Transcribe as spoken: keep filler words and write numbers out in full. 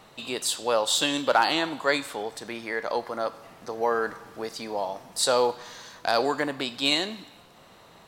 he gets well soon, but I am grateful to be here to open up the Word with you all. So uh, we're going to begin